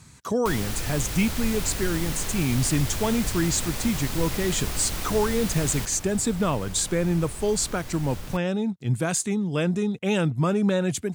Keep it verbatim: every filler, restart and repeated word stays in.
Corient has deeply experienced teams in twenty-three strategic locations. Corient has extensive knowledge spanning the full spectrum of planning, investing, lending, and money management